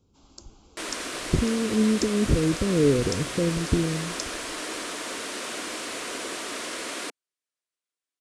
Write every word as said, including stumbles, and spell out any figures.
他应该回到我的身边